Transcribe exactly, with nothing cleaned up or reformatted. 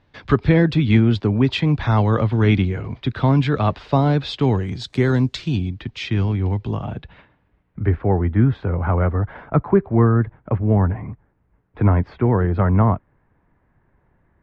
prepared to use the witching power of radio to conjure up five stories guaranteed to chill your blood. Before we do so, however, a quick word of warning. Tonight's stories are not